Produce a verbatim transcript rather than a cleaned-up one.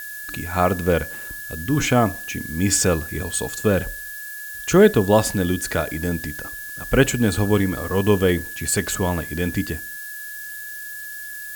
hardware a duša či myseľ jeho software. Čo je to vlastne ľudská identita? A prečo dnes hovoríme o rodovej či sexuálnej identite?